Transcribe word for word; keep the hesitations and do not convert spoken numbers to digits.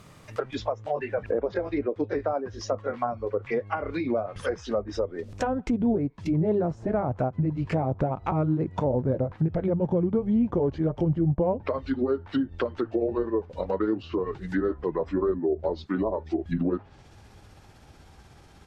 per più spasmodica, eh, possiamo dirlo, tutta Italia si sta fermando perché arriva il Festival di Sanremo. Tanti duetti nella serata dedicata alle cover. Ne parliamo con Ludovico, ci racconti un po'? Tanti duetti, tante cover. Amadeus in diretta da Fiorello ha svelato i duetti